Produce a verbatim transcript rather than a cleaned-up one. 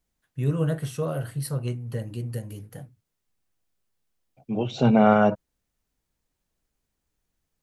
بيقولوا هناك الشقق رخيصة جدا جدا جدا. بص انا